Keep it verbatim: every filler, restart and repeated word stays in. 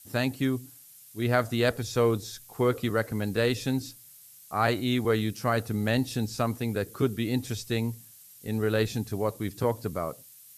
Thank you. We have the episode's quirky recommendations, that is where you try to mention something that could be interesting in relation to what we've talked about.